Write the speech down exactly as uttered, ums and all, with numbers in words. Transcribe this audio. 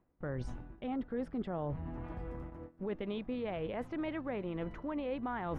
and cruise control. With an E P A estimated rating of twenty-eight miles